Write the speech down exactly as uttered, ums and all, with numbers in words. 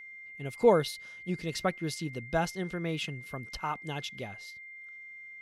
And of course, you can expect to receive the best information from top-notch guests.